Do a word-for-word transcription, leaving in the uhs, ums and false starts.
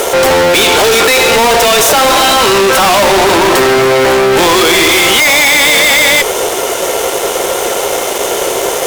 別去的我在心頭，回憶。